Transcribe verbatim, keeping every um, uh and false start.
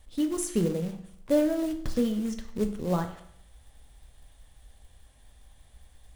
He was feeling thoroughly pleased with life.